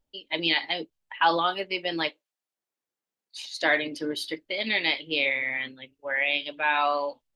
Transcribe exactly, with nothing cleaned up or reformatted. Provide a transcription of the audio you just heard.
I mean, I, I, how long have they been like starting to restrict the internet here and like worrying about